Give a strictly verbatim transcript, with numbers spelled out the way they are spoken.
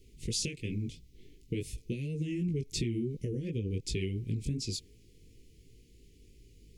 for second, with La La Land with two, Arrival with two, and Fences